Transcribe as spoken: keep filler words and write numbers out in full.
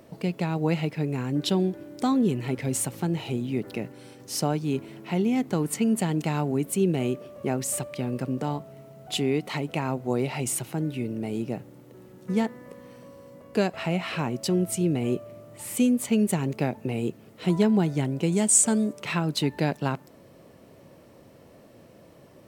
嘅教會喺佢眼中當然係佢十分喜悅嘅，所以喺呢一度稱讚教會之美有十樣咁多。主睇教會係十分完美嘅。一、腳喺鞋中之美，先稱讚腳美，係因為人嘅一生靠住腳立。